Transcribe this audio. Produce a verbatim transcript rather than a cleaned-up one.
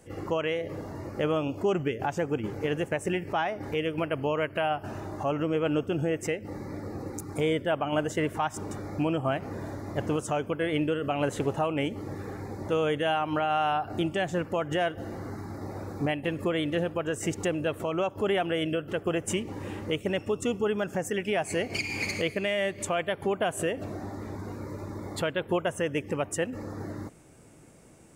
করে এবং করবে আশা করি। এটা যে ফ্যাসিলিটি পায় এরকম একটা বড় একটা হলরুম এবার নতুন হয়েছে, এটা বাংলাদেশেরই ফার্স্ট মনে হয়। এত ছয় কোটির ইনডোর বাংলাদেশে কোথাও নেই। তো এটা আমরা ইন্টারন্যাশনাল পর্যায়ের মেনটেন করে ইন্টারন্যাশনাল পর্যায়ের সিস্টেমটা ফলো আপ করে আমরা ইনডোরটা করেছি। এখানে প্রচুর পরিমাণ ফ্যাসিলিটি আছে। এখানে ছয়টা কোর্ট আছে, ছয়টা কোর্ট আছে দেখতে পাচ্ছেন।